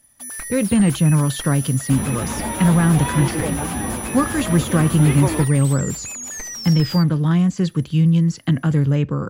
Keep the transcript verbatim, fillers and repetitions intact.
There had been a general strike in Saint Louis and around the country. Workers were striking against the railroads, and they formed alliances with unions and other laborers.